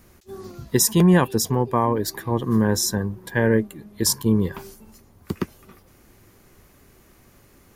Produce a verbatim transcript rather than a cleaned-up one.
Ischemia of the small bowel is called mesenteric ischemia.